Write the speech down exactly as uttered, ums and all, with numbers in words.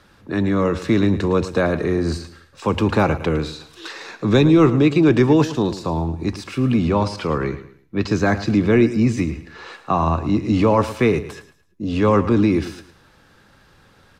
and your feeling towards that is for two characters. When you're making a devotional song, it's truly your story, which is actually very easy. Uh, your faith, your belief.